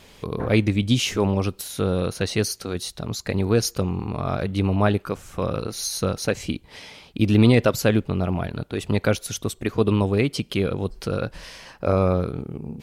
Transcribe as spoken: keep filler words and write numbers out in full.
Аида Ведищева может соседствовать там, с Канье Уэстом, а Дима Маликов с Софи. И для меня это абсолютно нормально. То есть мне кажется, что с приходом новой этики вот